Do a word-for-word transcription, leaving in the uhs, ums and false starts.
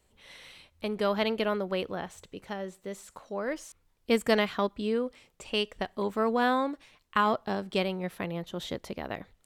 and go ahead and get on the wait list, because this course is going to help you take the overwhelm out of getting your financial shit together.